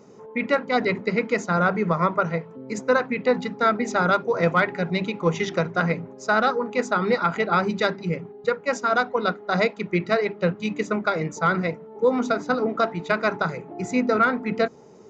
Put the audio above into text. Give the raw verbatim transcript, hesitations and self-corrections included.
Peter क्या देखते हैं कि सारा भी वहाँ पर है। इस तरह पीटर जितना भी सारा को अवॉइड करने की कोशिश करता है, सारा उनके सामने आखिर आ ही जाती है। जबकि सारा को लगता है कि पीटर एक टर्की किस्म का इंसान है, वो मुसलसल उनका पीछा करता है। इसी दौरान पीटर